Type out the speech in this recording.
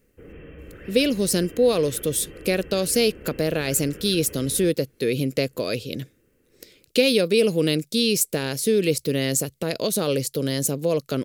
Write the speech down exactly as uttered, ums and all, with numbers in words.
Vilhusen puolustus kertoo seikkaperäisen kiiston syytettyihin tekoihin. Keijo Vilhunen kiistää syyllistyneensä tai osallistuneensa Volkan